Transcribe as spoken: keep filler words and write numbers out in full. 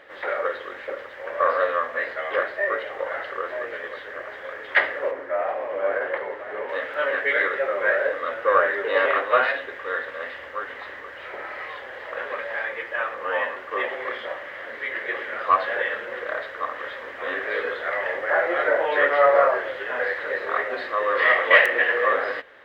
The resolution. Or rather on May, yes, first of all, it's the resolution. Authority, yeah, unless it declares a national emergency, which I want to kind of get down the line. Possible to ask Congress in advance. This, however,